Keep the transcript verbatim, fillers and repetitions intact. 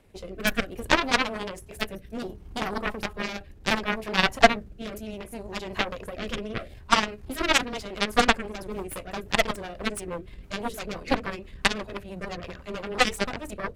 Because I don't know how millennials expected me, you know, one girl from South Florida, one girl from Trinidad, to ever be on T V next to Legend Power Base. Like, are you kidding me? Um, he sent me that information, and it was from my cousin who was really, really sick. Like, I, was, I had to go to the emergency room, and he was just like, no, you're recording. I don't have equipment for you, build that right now. And then when we went to South Florida Festival,